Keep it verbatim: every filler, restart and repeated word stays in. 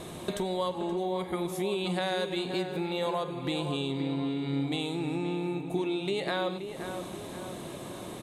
والروح فيها بإذن ربهم من كل أمر